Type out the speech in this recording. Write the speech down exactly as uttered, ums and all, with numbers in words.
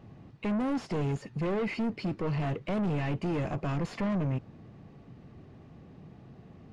In those days, very few people had any idea about astronomy.